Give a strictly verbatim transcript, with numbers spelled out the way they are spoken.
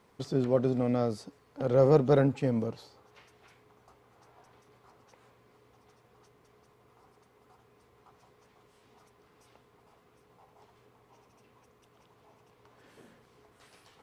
This is what is known as reverberant chambers.